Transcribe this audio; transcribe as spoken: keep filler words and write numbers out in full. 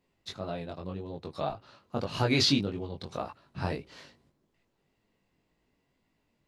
しかないなんか乗り物とか、あと激しい乗り物とか、はい。